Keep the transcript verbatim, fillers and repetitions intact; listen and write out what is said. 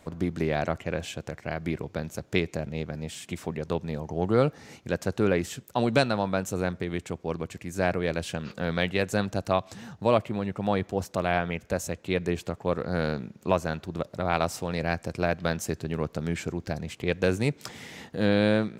ott Bibliára keressetek rá, Bíró Bence Péter néven is ki fogja dobni a Google, illetve tőle is, amúgy benne van Bence az em pé vé csoportban, csak így zárójelesen megjegyzem, tehát ha valaki mondjuk a mai poszt alá még tesz egy kérdést, akkor lazán tud válaszolni rá, tehát lehet Bencétől nyugodtan a műsor után is kérdezni.